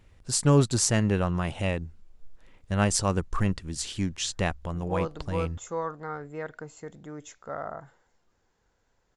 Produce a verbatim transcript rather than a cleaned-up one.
The snows descended on my head, and I saw the print of his huge step on the white plain. Вот год черного, Верка Сердючка.